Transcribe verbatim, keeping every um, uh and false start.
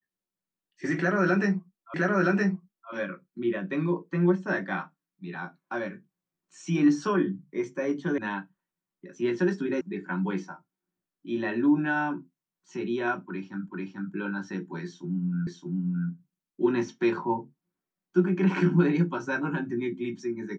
Sí, sí, claro, adelante. Claro, adelante. A ver, mira, tengo, tengo esta de acá. Mira, a ver, si el sol está hecho de nada, si el sol estuviera de frambuesa y la luna sería, por ejemplo, por ejemplo, no sé, pues un, es un, un espejo, ¿tú qué crees que podría pasar durante un eclipse en ese